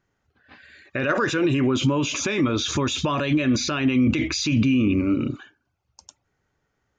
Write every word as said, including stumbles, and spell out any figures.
At Everton, he was most famous for spotting and signing Dixie Dean.